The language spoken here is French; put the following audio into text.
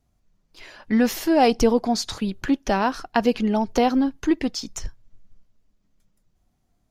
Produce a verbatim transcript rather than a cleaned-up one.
Le feu a été reconstruit plus tard avec une lanterne plus petite.